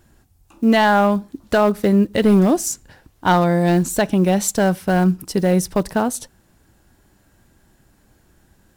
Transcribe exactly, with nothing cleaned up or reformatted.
Now, Dagfinn Ringås, our uh, second guest of um, today's podcast.